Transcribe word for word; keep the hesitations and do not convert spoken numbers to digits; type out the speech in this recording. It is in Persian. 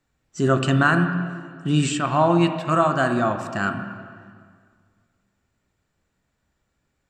زیرا که من ریشه های تو را دریافتم.